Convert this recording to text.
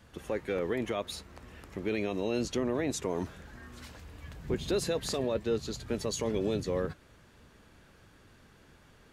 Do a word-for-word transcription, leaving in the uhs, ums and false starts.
deflect uh, raindrops from getting on the lens during a rainstorm, which does help somewhat. Does just depends how strong the winds are.